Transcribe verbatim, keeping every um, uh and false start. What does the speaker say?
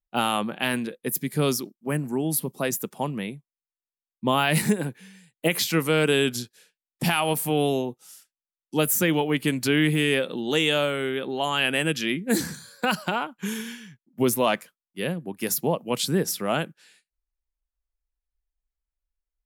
Um, and it's because when rules were placed upon me, my extroverted, powerful, let's see what we can do here, Leo lion energy was like, yeah, well, guess what? Watch this, right?